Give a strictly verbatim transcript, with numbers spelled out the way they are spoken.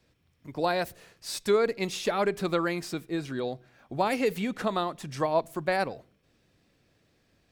Goliath stood and shouted to the ranks of Israel, "Why have you come out to draw up for battle?"